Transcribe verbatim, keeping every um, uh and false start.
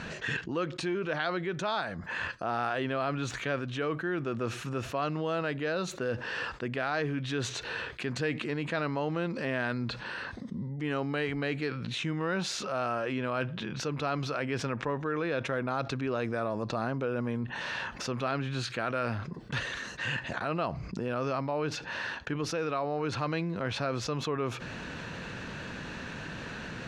look to to have a good time. Uh, you know, I'm just kind of the joker, the the the fun one, I guess, the the guy who just can take any kind of moment and, you know, make make it humorous. Uh, you know, I sometimes, I guess inappropriately, I try not to be like that all the time, but I mean, sometimes you just gotta, I don't know, you know, I'm always, people say that I'm always humming or have some sort of